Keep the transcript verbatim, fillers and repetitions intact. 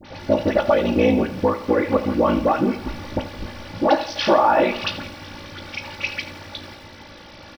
Looks like a fighting game would work for it with one button. Let's try